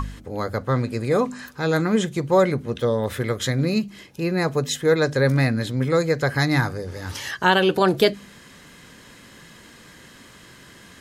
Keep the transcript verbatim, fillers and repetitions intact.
που αγαπάμε και δυο, αλλά νομίζω και η πόλη που το φιλοξενεί είναι από τις πιο λατρεμένες. Μιλώ για τα Χανιά βέβαια. Άρα λοιπόν και